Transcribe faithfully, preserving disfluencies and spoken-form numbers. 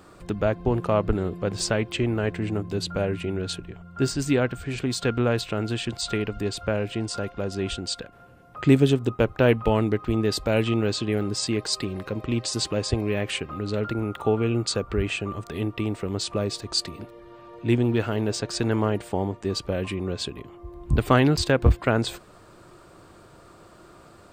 the backbone carbonyl by the side chain nitrogen of the asparagine residue. This is the artificially stabilized transition state of the asparagine cyclization step. Cleavage of the peptide bond between the asparagine residue and the C hexene completes the splicing reaction, resulting in covalent separation of the intene from a spliced hexene, leaving behind a succinimide form of the asparagine residue. The final step of trans